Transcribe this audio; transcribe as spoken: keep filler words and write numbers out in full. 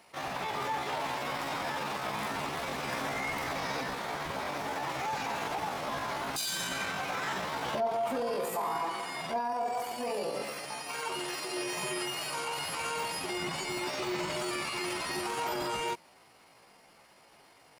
ยกที่สามยกสี่